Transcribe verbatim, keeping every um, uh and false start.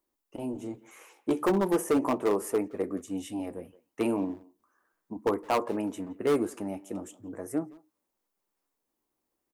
Entendi. E como você encontrou o seu emprego de engenheiro aí? Tem um, um portal também de empregos, que nem aqui no, no Brasil?